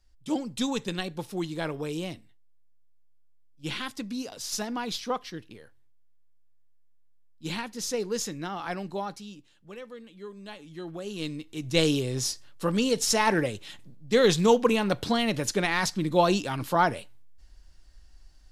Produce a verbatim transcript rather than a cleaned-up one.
Don't do it the night before you got to weigh in. You have to be semi-structured here. You have to say, listen, no, I don't go out to eat. Whatever your night, your weigh-in day is, for me, it's Saturday. There is nobody on the planet that's going to ask me to go out eat on Friday.